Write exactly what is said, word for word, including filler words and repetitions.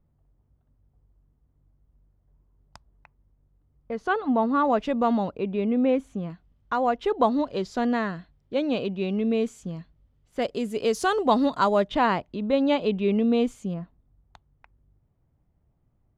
Eson bɔho awɔtwe bɔmɔ aduonum asia. Awɔtwe bɔho eson a yenya aduonum asia. Sɛ izi eson bɔho awɔtwe a ibenya aduonum asia.